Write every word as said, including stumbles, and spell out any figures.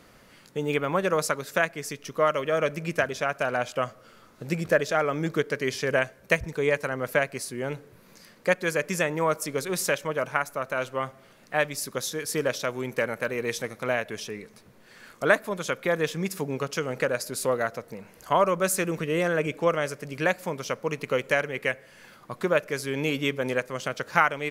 Lényegében Magyarországot felkészítsük arra, hogy arra a digitális átállásra, a digitális állam működtetésére technikai értelemben felkészüljön. kétezer-tizennyolcig az összes magyar háztartásba elvisszük a szélessávú internet elérésnek a lehetőségét. A legfontosabb kérdés, hogy mit fogunk a csövön keresztül szolgáltatni. Ha arról beszélünk, hogy a jelenlegi kormányzat egyik legfontosabb politikai terméke a következő négy évben, illetve most már csak három